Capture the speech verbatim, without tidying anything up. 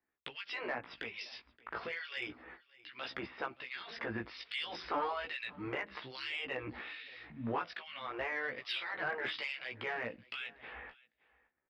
But what's in that space? Clearly, there must be something else, because it feels solid and it emits light, and what's going on there? It's hard to understand, I get it, but